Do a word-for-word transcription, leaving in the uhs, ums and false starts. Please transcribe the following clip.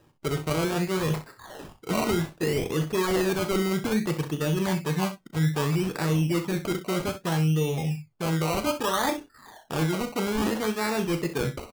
Pero estaba hablando de... Este, es que vaya a tratar el médico que te da una lenteja. Entonces ahí yo cualquier cosa cuando... Cuando vas a probar, algunos con unas ganas yo te cuento.